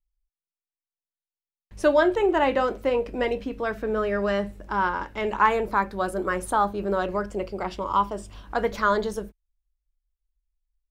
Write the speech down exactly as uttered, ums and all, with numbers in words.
So one thing that I don't think many people are familiar with, uh, and I in fact wasn't myself, even though I'd worked in a congressional office, are the challenges of